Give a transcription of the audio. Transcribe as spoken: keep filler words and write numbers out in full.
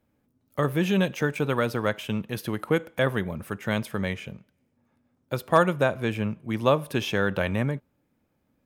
Our vision at Church of the Resurrection is to equip everyone for transformation. As part of that vision, we love to share dynamic